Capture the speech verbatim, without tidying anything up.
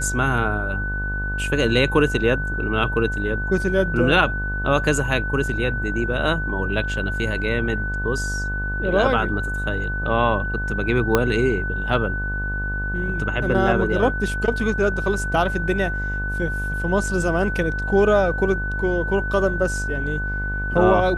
اسمها مش فاكر، اللي هي كرة اليد، كنا بنلعب كرة اليد. كرة اليد كنا بنلعب اه كذا حاجة. كرة اليد دي بقى ما اقولكش انا فيها جامد، بص يا الى ابعد راجل. ما تتخيل. اه كنت بجيب جوال ايه بالهبل. كنت مم. بحب انا ما اللعبة دي قوي. جربتش جربت كرة اليد خلاص. انت عارف الدنيا في في في مصر زمان كانت كورة كرة كرة قدم بس يعني. اه هو